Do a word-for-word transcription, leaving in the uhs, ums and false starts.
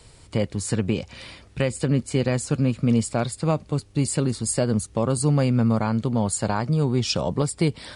suverenitetu Srbije. Predstavnici resornih ministarstava potpisali su sedam sporazuma i memoranduma o saradnji u više oblasti,